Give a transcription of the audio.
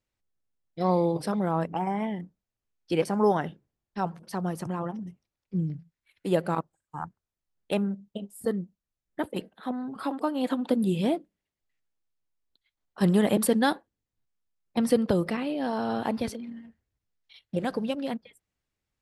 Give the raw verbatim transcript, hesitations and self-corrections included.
Ồ, xong rồi. À, chị đẹp xong luôn rồi. Không, xong rồi, xong lâu lắm rồi. Ừ. Bây giờ còn à, em em xin. Rất việc không không có nghe thông tin gì hết. Hình như là em xin đó. Em xin từ cái ờ, anh trai say hi. Thì nó cũng giống như anh trai.